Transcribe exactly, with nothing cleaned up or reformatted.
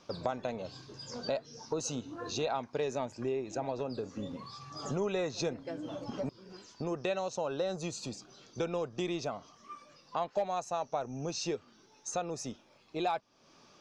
Bantangel. Et aussi, j'ai en présence les Amazones de Bibi. Nous les jeunes, nous dénonçons l'injustice de nos dirigeants, en commençant par M. Sanoussi. Il a